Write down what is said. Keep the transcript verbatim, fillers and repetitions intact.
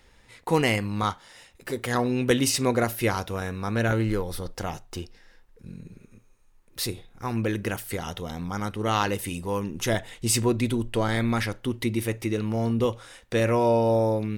con Emma, che, che ha un bellissimo graffiato. Emma, meraviglioso a tratti. Sì, ha un bel graffiato Emma, naturale, figo, cioè gli si può di tutto a Emma, c'ha tutti i difetti del mondo, però